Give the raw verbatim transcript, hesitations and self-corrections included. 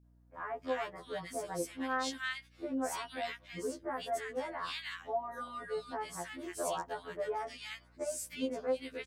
Like one Naciente Señor Actress Luisa Daniela, Oro de San Jacinto at ako Cagayan State University